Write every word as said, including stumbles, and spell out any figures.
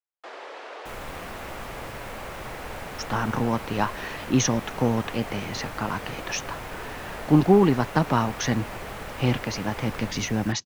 Ruotia isot koot eteensä kalakeitosta. Kun kuulivat tapauksen, herkäsivät hetkeksi syömästä.